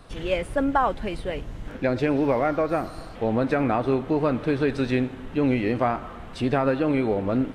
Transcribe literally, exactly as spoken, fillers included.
企业申报退税。两千五百万到账，我们将拿出部分退税资金用于研发，其他的用于我们